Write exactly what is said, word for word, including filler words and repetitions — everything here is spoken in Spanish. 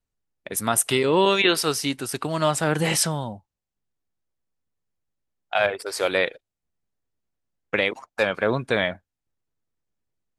Es más que obvio, socito. ¿Usted cómo no va a saber de eso? A ver, socio, le... pregúnteme, pregúnteme.